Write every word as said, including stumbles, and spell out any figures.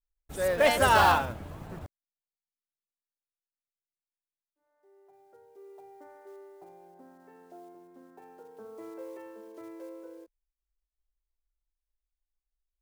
Spessa!